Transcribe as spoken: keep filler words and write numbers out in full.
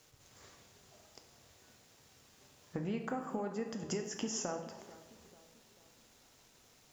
вика ходит в детский сад